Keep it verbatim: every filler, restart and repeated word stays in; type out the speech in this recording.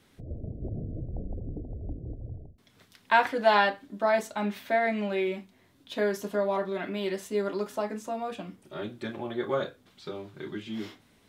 After that, Bryce unfaringly chose to throw a water balloon at me to see what it looks like in slow motion. I didn't want to get wet, so it was you.